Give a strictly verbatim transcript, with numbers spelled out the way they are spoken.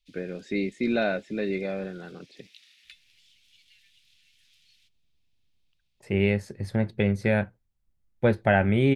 Pero sí, sí la, sí la llegué a ver en la noche. Sí, es, es una experiencia, pues para mí